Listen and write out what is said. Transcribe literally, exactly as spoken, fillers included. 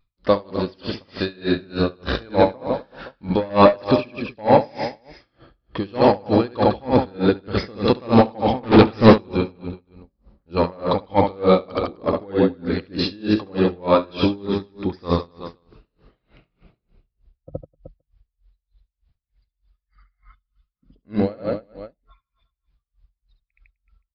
dans vos esprits, c'est déjà très longtemps. Bah, est-ce que tu penses que genre on pourrait comprendre les personnes, totalement comprendre les personnes de nous, genre comprendre à, à quoi ils réfléchissent, comment ils voient les choses, tout ça. Ouais, ouais, ouais.